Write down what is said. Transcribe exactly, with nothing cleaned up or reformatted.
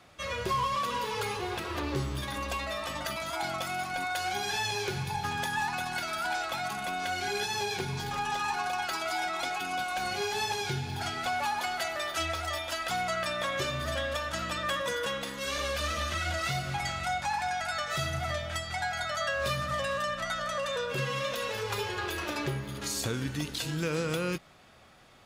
Sevdikler